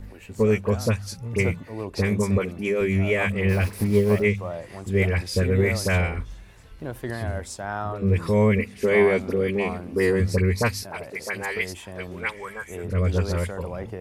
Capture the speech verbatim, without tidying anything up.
tipo de cosas que se han convertido hoy día en la fiebre de la cerveza, donde jóvenes llueve, truene, beben cervezas artesanales, algunas buenas y otras vayas a ver cómo.